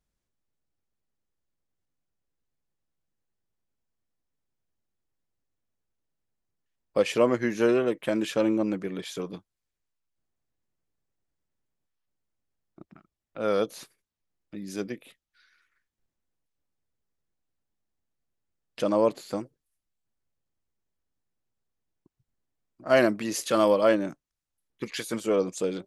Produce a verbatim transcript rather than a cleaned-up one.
Aşırama hücreleriyle kendi Sharingan'la birleştirdi. Evet. izledik. Canavar Titan. Aynen Beast canavar aynı. Türkçesini söyledim sadece.